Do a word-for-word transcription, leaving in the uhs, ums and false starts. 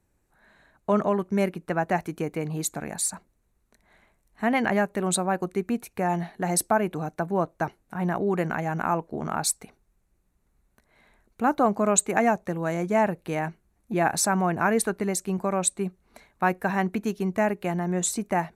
On ollut merkittävä tähtitieteen historiassa. Hänen ajattelunsa vaikutti pitkään, lähes pari tuhatta vuotta, aina uuden ajan alkuun asti. Platon korosti ajattelua ja järkeä, ja samoin Aristoteleskin korosti, vaikka hän pitikin tärkeänä myös sitä,